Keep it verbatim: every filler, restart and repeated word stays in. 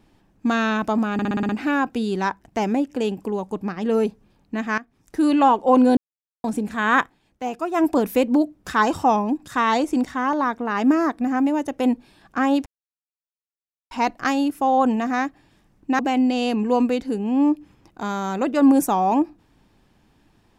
มาประมาณห้าปีละแต่ไม่เกรงกลัวกฎหมายเลยนะคะคือหลอกโอนเงินของสินค้าแต่ก็ยังเปิด Facebook ขายของขายสินค้าหลากหลายมากนะคะไม่ว่าจะเป็น iPad iPhone นะคะนับแบรนด์เนมรวมไปถึงรถยนต์มือสอง